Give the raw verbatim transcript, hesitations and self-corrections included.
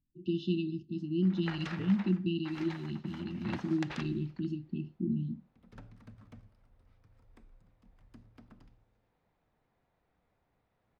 piacere qualcosa del genere, si può anche bere prima di fare, magari si può fare qualcosa a qualcuno.